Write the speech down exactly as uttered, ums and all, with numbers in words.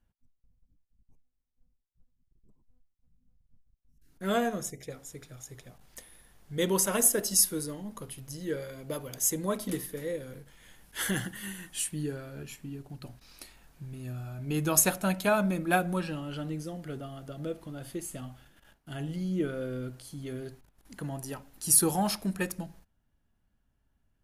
Ouais, non, c'est clair, c'est clair, c'est clair. Mais bon, ça reste satisfaisant quand tu te dis, euh, bah voilà, c'est moi qui l'ai fait, euh, je suis, euh, je suis content. Mais, euh, mais dans certains cas, même là, moi j'ai un, j'ai un exemple d'un d'un meuble qu'on a fait, c'est un, un lit euh, qui, euh, comment dire, qui se range complètement.